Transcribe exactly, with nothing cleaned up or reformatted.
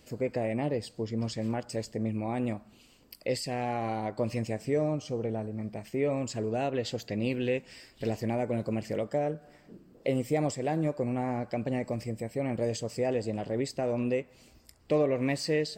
Zuqueca de Henares pusimos en marcha este mismo año esa concienciación sobre la alimentación saludable, sostenible, relacionada con el comercio local. Iniciamos el año con una campaña de concienciación en redes sociales y en la revista, donde todos los meses